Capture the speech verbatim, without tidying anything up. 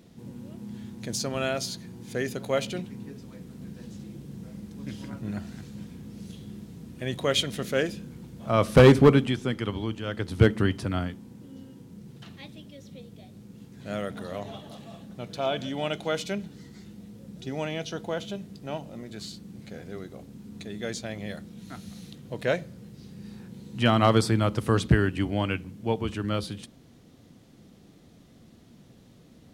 Can someone ask Faith a question? No. Any question for Faith? Uh, Faith, what did you think of the Blue Jackets' victory tonight? I think it was pretty good. All right, girl. Now, Ty, do you want a question? Do you want to answer a question? No? Let me just, okay, there we go. Okay, you guys hang here. Okay? John, obviously not the first period you wanted. What was your message